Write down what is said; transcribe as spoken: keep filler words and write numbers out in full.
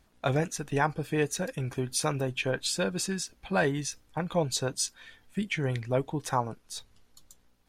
Events at the amphitheatre include Sunday church services, plays, and concerts featuring local talent.